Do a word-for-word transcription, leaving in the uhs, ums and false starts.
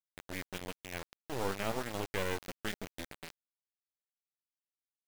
we've been looking at before. Now we're going to look at it as a frequency domain.